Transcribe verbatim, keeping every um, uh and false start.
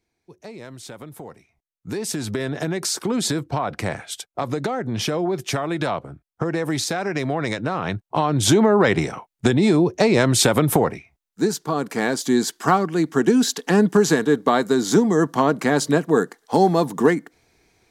A M seven forty. This has been an exclusive podcast of The Garden Show with Charlie Dobbin. Heard every Saturday morning at nine on Zoomer Radio, the new A M seven forty. This podcast is proudly produced and presented by the Zoomer Podcast Network, home of great